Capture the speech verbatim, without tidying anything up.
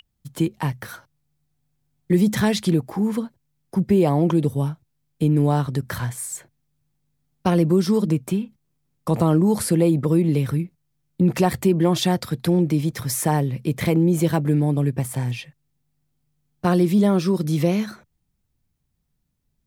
était âcre. Le vitrage qui le couvre, coupé à angle droit, est noir de crasse. Par les beaux jours d'été, quand un lourd soleil brûle les rues, une clarté blanchâtre tombe des vitres sales et traîne misérablement dans le passage. Par les vilains jours d'hiver,